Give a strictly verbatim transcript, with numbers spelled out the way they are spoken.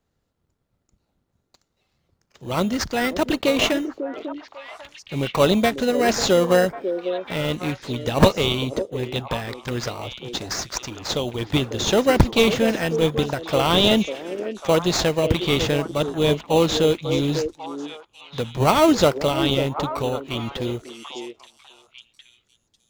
Run this client application, and we're calling back to the REST server, and if we double eight, we'll get back the result, which is sixteen. So we've built the server application and we've built a client for this server application, but we've also used the browser client to call into